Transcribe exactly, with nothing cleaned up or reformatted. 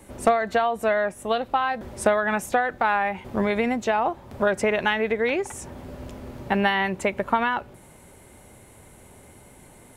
So our gels are solidified. So we're going to start by removing the gel, rotate it ninety degrees, and then take the comb out.